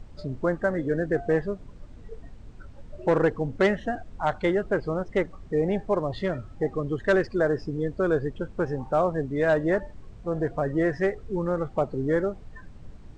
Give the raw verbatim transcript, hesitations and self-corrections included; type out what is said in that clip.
cincuenta millones de pesos por recompensa a aquellas personas que den información que conduzca al esclarecimiento de los hechos presentados el día de ayer, donde fallece uno de los patrulleros